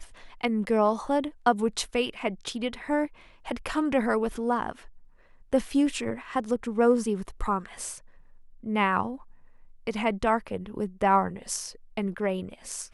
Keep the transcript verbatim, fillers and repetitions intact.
depth and girlhood of which fate had cheated her had come to her with love. The future had looked rosy with promise. Now it had darkened with dourness and grayness.